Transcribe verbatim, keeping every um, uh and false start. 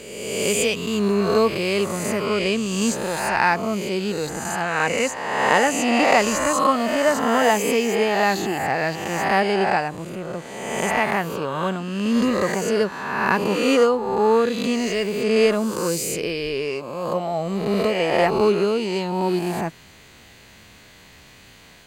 Es indudable que el Consejo de Ministros ha concedido esta martes a las sindicalistas conocidas como las seis de la Suiza, a las que está dedicada, por cierto, esta canción. Bueno, un indulto que ha sido acogido por quienes se decidieron pues, eh, como un punto de apoyo y de movilización.